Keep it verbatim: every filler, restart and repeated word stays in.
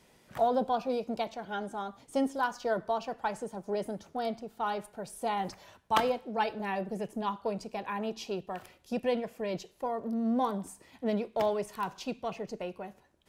all the butter you can get your hands on. Since last year, butter prices have risen twenty-five percent. Buy it right now because it's not going to get any cheaper. Keep it in your fridge for months and then you always have cheap butter to bake with.